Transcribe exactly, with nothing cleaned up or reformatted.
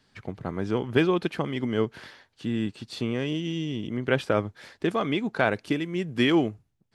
de comprar. Mas eu, vez ou outra, eu tinha um amigo meu que, que tinha e, me emprestava. Teve um amigo, cara, que ele me deu.